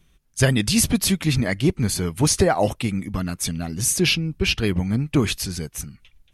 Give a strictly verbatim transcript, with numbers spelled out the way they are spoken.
Seine diesbezüglichen Ergebnisse wusste er auch gegenüber nationalistischen Bestrebungen durchzusetzen.